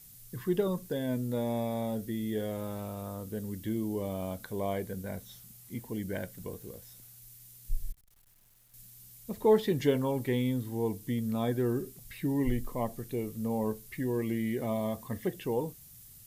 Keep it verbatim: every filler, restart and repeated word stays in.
If we don't, then uh, the uh, then we do uh, collide, and that's equally bad for both of us. Of course, in general, games will be neither purely cooperative nor purely uh, conflictual.